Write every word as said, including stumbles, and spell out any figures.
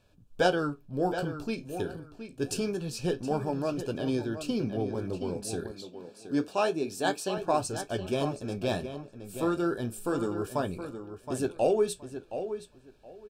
better, more better, complete more theory. Complete the team that has hit more home runs than any other team will win the World Series. We apply the exact same process again and again, further and further refining it. Is it always? Is it always?